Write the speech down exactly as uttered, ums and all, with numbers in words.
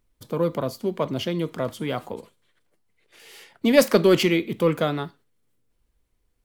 второй по родству по отношению к праотцу Якову. Невестка дочери, и только она.